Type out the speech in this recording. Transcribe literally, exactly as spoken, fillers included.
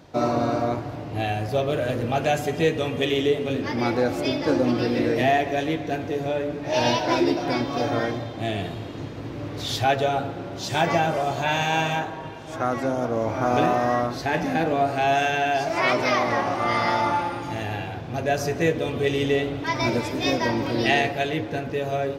হ্যাঁ জবর মাদাসিতে দম ফেলিলে বলেন মাদাসিতে দম ফেলিলে এক আলিফ টানতে হয় এক আলিফ টানতে হয় হ্যাঁ সাজা সাজা রহা সাজা রহা সাজা রহা সাজা রহা হ্যাঁ মাদাসিতে দম ফেলিলে মাদাসিতে দম ফেলিলে এক আলিফ টানতে হয়